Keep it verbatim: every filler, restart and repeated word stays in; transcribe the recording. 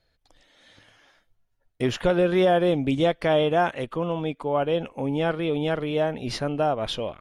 Euskal Herriaren bilakaera ekonomikoaren oinarri-oinarrian izan da basoa.